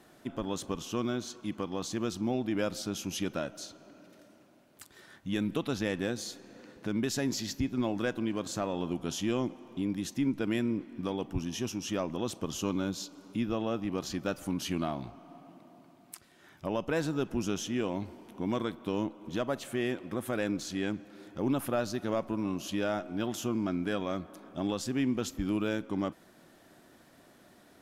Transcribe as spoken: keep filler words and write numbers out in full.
i per les persones i per les seves molt diverses societats. I en totes elles també s'ha insistit en el dret universal a l'educació, indistintament de la posició social de les persones i de la diversitat funcional. A la presa de possessió, com a rector, ja vaig fer referència a una frase que va pronunciar Nelson Mandela en la seva investidura com a